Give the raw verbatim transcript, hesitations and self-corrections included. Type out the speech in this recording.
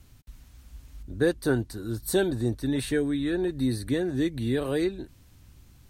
Battent d tamdint n Icawiyen i d-yezgan deg Yiɣil.